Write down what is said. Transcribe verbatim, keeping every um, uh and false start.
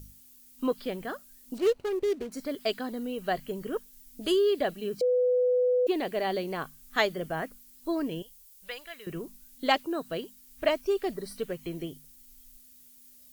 ముఖ్యంగా G twenty digital economy working group డిఇడబ్ల్యూజి ముఖ్య నగరాలైన హైదరాబాద్, పూణే, బెంగళూరు, లక్నోపై ప్రత్యేక దృష్టి పెట్టింది.